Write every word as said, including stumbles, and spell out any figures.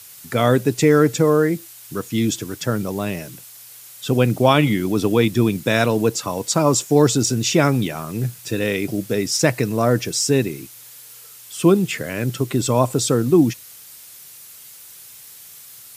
guard the territory, refuse to return the land. So when Guan Yu was away doing battle with Cao Cao's forces in Xiangyang, today Hubei's second largest city, Sun Quan took his officer Lu